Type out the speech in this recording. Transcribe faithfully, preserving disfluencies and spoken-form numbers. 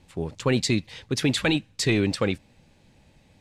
for twenty-two between twenty-two and twenty.